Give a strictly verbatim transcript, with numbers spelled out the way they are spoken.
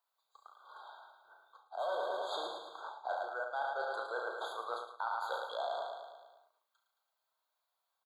Hey, see, have you remembered the lyrics for this answer yet?